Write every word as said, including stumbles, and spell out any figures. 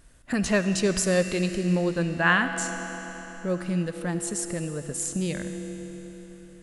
"And haven't you observed anything more than that?" broke in the Franciscan with a sneer.